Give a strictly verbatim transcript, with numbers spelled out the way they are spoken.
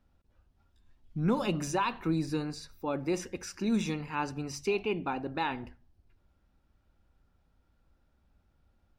No exact reasons for this exclusion has been stated by the band.